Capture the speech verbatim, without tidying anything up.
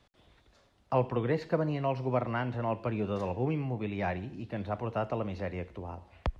El progrés que venien els governants en el període del boom immobiliari i que ens ha portat a la misèria actual.